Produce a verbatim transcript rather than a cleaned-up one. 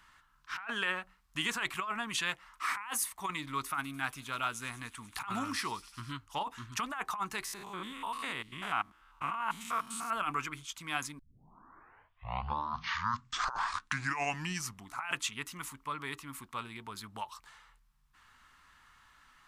حل دیگه تکرار نمیشه، حذف کنید لطفاً این نتیجه رو از ذهنتون، تموم شد. خب چون در کانتکست اوکی ندارم راجع به هیچ تیمی از این تحقیرآمیز بود، هرچی یه تیم فوتبال به یه تیم فوتبال دیگه بازی و باخت.